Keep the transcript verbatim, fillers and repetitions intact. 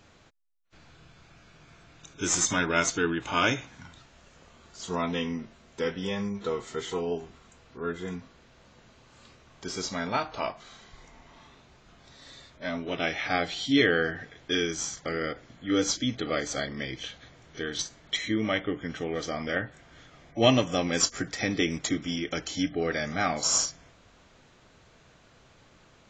This is my Raspberry Pi. It's running Debian, the official version. This is my laptop. And what I have here is a U S B device I made. There's two microcontrollers on there. One of them is pretending to be a keyboard and mouse.